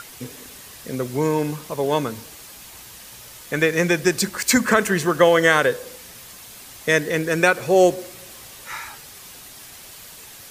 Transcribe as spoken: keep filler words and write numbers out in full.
in the womb of a woman. And the, and the, the two, two countries were going at it. And, and, and that whole